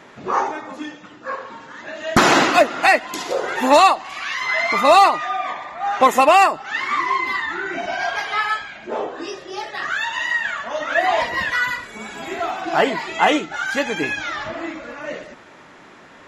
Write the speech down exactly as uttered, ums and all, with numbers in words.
¡Ay, ay! ¡Por favor! ¡Por favor! ¡Por favor! Ahí, ahí, siéntate.